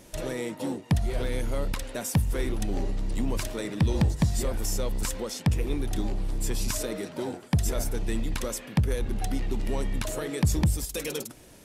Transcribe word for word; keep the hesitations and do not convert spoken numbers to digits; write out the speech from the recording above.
Playing you, playing her, that's a fatal move. You must play to lose. Serve herself is what she came to do, till she say it do. Test her, then you best prepared to beat the one you praying to, so stay in the